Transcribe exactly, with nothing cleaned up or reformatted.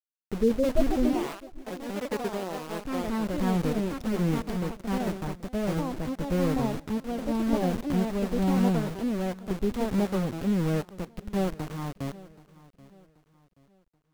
Never went anywhere except to play with the house.